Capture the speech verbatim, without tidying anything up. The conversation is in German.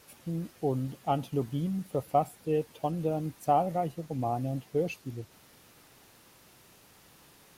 Schriften und Anthologien verfasste Tondern zahlreiche Romane und Hörspiele.